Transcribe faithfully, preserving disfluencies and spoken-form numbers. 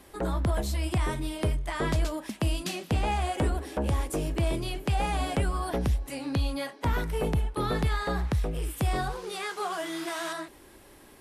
Но больше я не летаю и не верю, я тебе не верю. Ты меня так и не понял и сделал мне больно.